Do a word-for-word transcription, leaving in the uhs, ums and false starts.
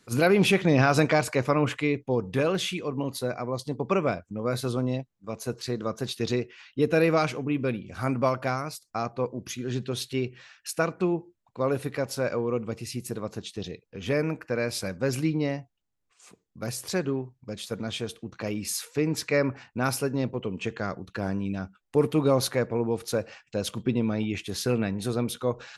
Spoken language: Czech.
Zdravím všechny házenkářské fanoušky po delší odmlce a vlastně poprvé v nové sezóně dvacet tři dvacet čtyři je tady váš oblíbený handbalcast, a to u příležitosti startu kvalifikace Euro dva tisíce dvacet čtyři žen, které se ve Zlíně ve středu ve čtvrt na šest utkají s Finskem, následně potom čeká utkání na portugalské palubovce. V té skupině mají ještě silné Nizozemsko